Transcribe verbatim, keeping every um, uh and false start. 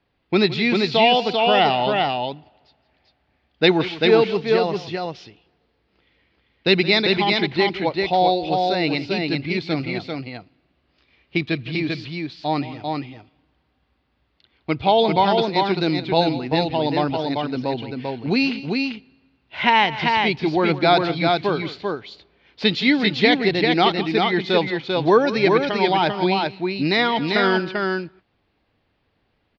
When the Jews, when the saw, Jews the, saw crowd, the crowd, they were filled, they were filled with, jealousy. with jealousy. They began to, they contradict, began to contradict what Paul was, was saying and heaped abuse, on, abuse him. on him. Heaped abuse, abuse on, him. on him. When Paul and when Barnabas, Paul and Barnabas answered them boldly, boldly, then Paul and Barnabas answered, answered them boldly. Them boldly. We, we had to had speak to the word of God, to, you God to you first. Since you Since rejected and do not consider not yourselves, yourselves worthy of eternal life, we now turn